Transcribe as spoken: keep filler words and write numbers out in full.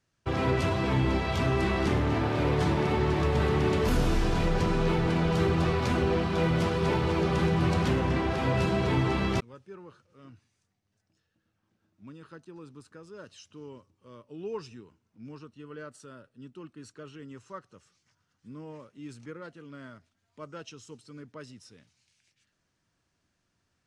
Во-первых, мне хотелось бы сказать, что ложью может являться не только искажение фактов, но и избирательная подача собственной позиции.